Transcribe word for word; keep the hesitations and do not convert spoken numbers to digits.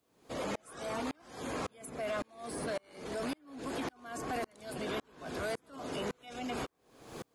este año y esperamos eh, lo mismo, un poquito más para el año dos mil veinticuatro. ¿Esto en qué beneficia?